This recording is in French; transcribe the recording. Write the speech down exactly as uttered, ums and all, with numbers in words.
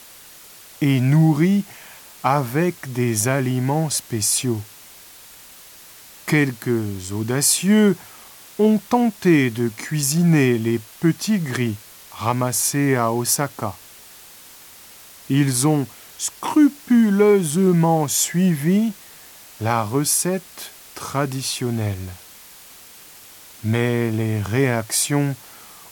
et nourris avec des aliments spéciaux. Quelques audacieux ont tenté de cuisiner les petits gris ramassés à Osaka. Ils ont scrupuleusement suivi la recette traditionnelle. Mais les réactions